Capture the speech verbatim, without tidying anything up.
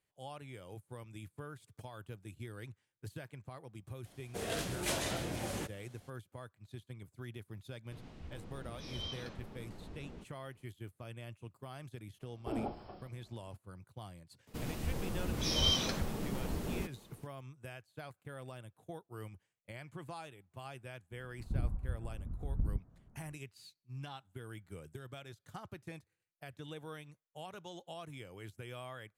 audio from the first part of the hearing. The second part will be posting today. The first part consisting of three different segments as Murdaugh is there to face state charges of financial crimes that he stole money from his law firm clients. And it should be noted that he is from that South Carolina courtroom and provided by that very South Carolina courtroom. And it's not very good. They're about as competent at delivering audible audio as they are at